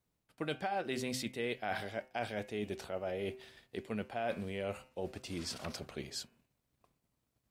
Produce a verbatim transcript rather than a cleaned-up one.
pour ne pas les inciter à arrêter de travailler et pour ne pas nuire aux petites entreprises.